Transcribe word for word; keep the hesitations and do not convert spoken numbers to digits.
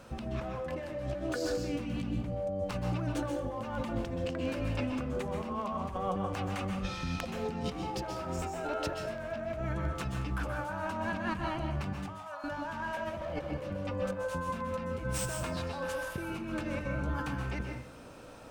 How can you sleep when no one can keep you warm? You toss and turn, you cry all night. It's such a feeling. It